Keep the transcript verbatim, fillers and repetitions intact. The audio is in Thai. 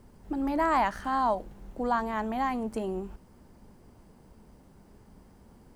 มันไม่ได้อะข้าวกูลางานไม่ได้จริงๆ